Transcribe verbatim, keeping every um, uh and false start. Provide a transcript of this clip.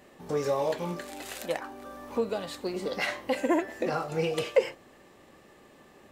Squeeze all of them? Yeah. Who's gonna squeeze it? Not me.